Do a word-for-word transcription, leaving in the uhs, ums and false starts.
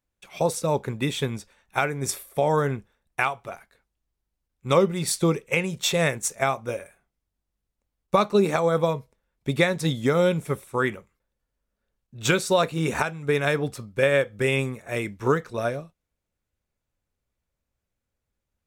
hostile conditions out in this foreign outback. Nobody stood any chance out there. Buckley, however, began to yearn for freedom. Just like he hadn't been able to bear being a bricklayer,